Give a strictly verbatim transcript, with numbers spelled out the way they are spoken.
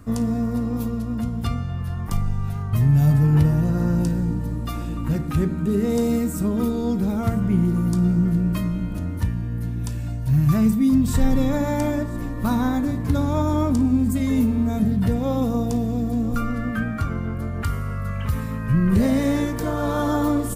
Now the love that kept this old heart beating has been shattered by the closing of the door.